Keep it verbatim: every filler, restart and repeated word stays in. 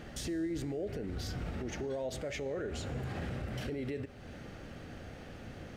series Moultons, which were all special orders. And he did